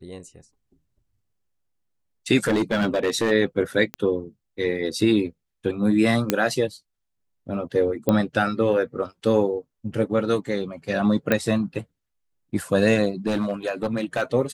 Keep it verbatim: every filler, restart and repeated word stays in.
experiencias. Sí, Felipe, me parece perfecto. Eh, sí, estoy muy bien, gracias. Bueno, te voy comentando de pronto un recuerdo que me queda muy presente y fue de- del Mundial dos mil catorce.